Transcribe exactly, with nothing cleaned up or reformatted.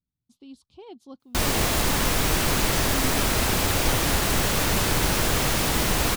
These kids look very